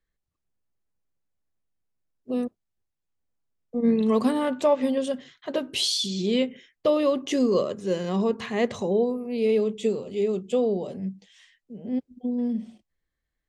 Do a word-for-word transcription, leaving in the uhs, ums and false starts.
嗯嗯，我看他照片，就是他的皮都有褶子，然后抬头也有褶，也有皱纹。嗯嗯，